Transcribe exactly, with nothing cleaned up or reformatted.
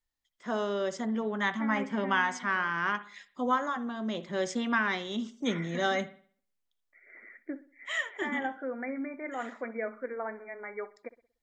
เธอฉันรู้นะทำไมเธอใช่ใช่มาช้าเพราะว่าลอนเมอร์เมดเธอใช่ไหมอย่างนี้เลย ใช่แล้วคือไม่ไม่ได้รอนคนเดียวคือรอนกันมายกแก๊ง